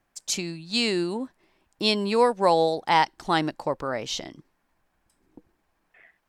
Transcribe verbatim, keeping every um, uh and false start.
to you in your role at Climate Corporation?